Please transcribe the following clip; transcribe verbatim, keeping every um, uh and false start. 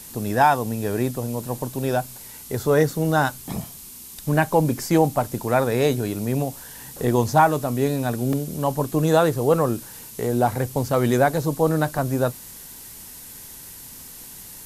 oportunidad, Domínguez Britos en otra oportunidad. Eso es una, una convicción particular de ellos, y el mismo eh, Gonzalo también en alguna oportunidad dice, bueno, el, eh, la responsabilidad que supone una candidatura